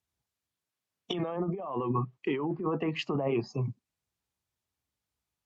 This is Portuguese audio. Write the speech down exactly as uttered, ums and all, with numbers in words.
E não é no biólogo. Eu que vou ter que estudar isso.